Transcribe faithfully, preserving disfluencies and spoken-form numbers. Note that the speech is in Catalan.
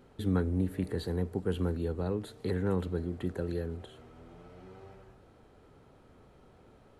Les més magnífiques en èpoques medievals eren els velluts italians.